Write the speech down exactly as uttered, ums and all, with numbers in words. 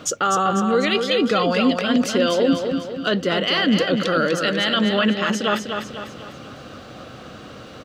Um, we're gonna keep going until a dead end occurs, and then I'm going to pass it off.